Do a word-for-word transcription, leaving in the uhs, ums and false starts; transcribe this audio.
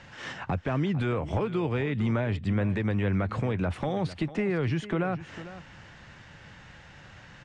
a permis de redorer l'image d'Emmanuel Macron et de la France, qui était jusque-là